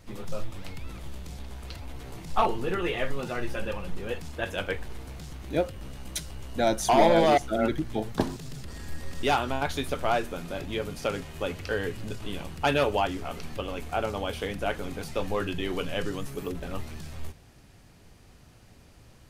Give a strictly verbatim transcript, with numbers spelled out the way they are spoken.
See what's up. Oh, literally everyone's already said they want to do it. That's epic. Yep. That's why I was talking to people. Yeah, I'm actually surprised then that you haven't started, like, or, you know, I know why you haven't, but, like, I don't know why Strain's acting like there's still more to do when everyone's literally down.